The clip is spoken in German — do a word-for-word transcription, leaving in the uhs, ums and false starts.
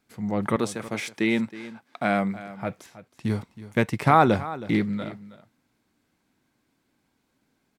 vom Wort Gottes ja verstehen, ähm, hat die vertikale Ebene.